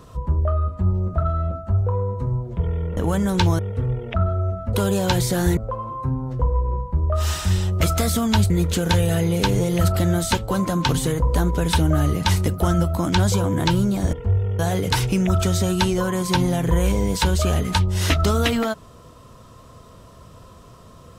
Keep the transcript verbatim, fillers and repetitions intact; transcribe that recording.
De buenos modos. Historia basada en... Estas son mis hechos reales, de las que no se cuentan por ser tan personales. De cuando conocí a una niña de dale, y muchos seguidores en las redes sociales. Todo iba...